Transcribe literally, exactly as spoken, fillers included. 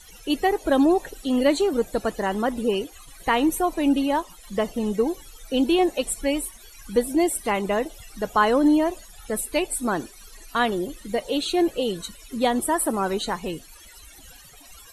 इतर प्रमुख इंग्रजी वृत्तपत्रांमध्ये times of India, the Hindu, Indian express, business standard, the pioneer, the statesman आणि द एशियन एज यांचा समावेश आहे.